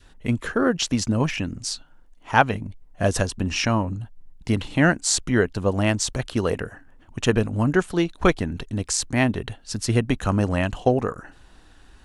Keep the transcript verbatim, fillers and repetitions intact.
encourage these notions, having, as has been shown, the inherent spirit of a land speculator, which had been wonderfully quickened and expanded since he had become a landholder.